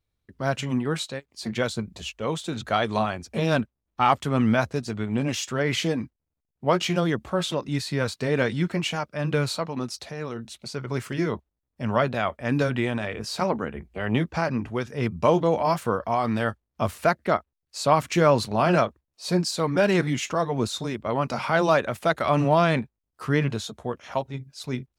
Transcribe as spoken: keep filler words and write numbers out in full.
Matching in your state suggested dosage guidelines and optimum methods of administration. Once you know your personal E C S data, you can shop Endo supplements tailored specifically for you. And right now, EndoDNA is celebrating their new patent with a BOGO offer on their Effecca soft gels lineup. Since so many of you struggle with sleep, I want to highlight Effecca Unwind, created to support healthy sleep